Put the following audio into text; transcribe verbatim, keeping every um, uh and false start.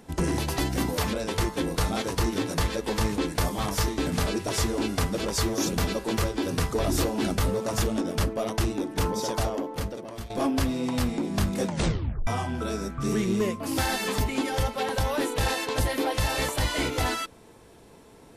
Tengo hambre de ti, tengo ganas de ti, de tenerte conmigo en cama así, en mi habitación, en depresión, soñando con verte en mi corazón, cantando canciones de amor para ti, el tiempo se acaba, ponte pa' mí, pa' mí, que tengo hambre de ti. Remix.